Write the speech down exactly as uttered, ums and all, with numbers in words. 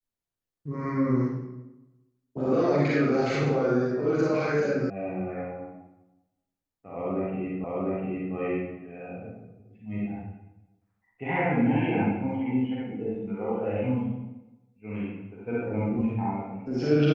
امم ما ضمن كده وبعدين قول لي طب حاجة تانية. آه اقول لك ايه اقول لك ايه طيب آه اسمه ايه ده؟ في حاجه في دماغي انا بس انا مستحيل مش فاكر الاسم، اللي هو آه جون ويك، سلسله لما تكون جيت عامه. سلسلة